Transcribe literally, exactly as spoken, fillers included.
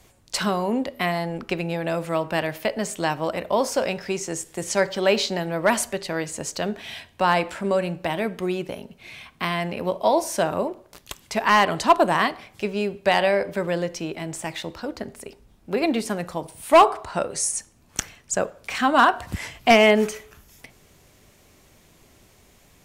toned and giving you an overall better fitness level, it also increases the circulation and the respiratory system by promoting better breathing. And it will also, to add on top of that, give you better virility and sexual potency. We're going to do something called frog pose. So come up and